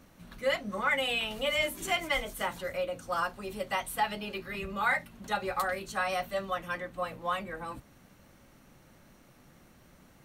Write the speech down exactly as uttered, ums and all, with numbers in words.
Good morning. It is ten minutes after eight o'clock. We've hit that seventy degree mark. W R H I F M one hundred point one, your home